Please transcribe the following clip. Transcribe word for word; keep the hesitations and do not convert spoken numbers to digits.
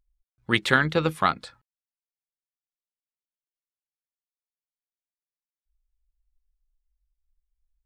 Return to the front.